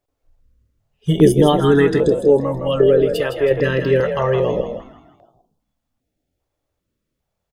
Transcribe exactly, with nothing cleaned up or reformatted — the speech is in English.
He is not related to former World Rally champion Didier Auriol.